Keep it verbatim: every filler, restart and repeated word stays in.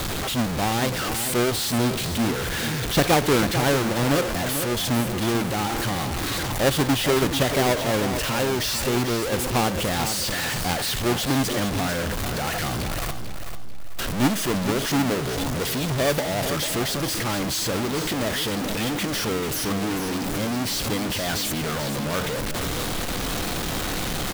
to buy Full Sneak gear. Check out their entire lineup at full sneak gear dot com. Also be sure to check out our entire stable of podcasts at sportsmans empire dot com. New from Moultrie Mobile, the Feed Hub offers first-of-its-kind cellular connection and control for nearly any spin cast feeder on the market.